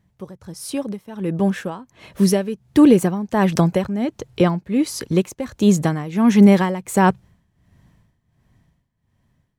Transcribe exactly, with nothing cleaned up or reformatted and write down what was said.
Pour être sûr de faire le bon choix, vous avez tous les avantages d'Internet et en plus l'expertise d'un agent général A X A P.